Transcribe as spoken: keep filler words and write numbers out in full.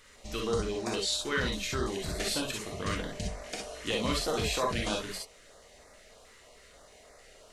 deliver the wheel square and true, which is essential for throwing it. Yeah, most other sharpening methods